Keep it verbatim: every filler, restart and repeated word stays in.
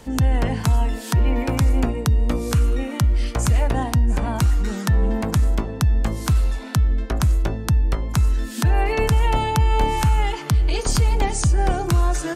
Ne harfi seven haklı mı? Böyle içine sığmaz.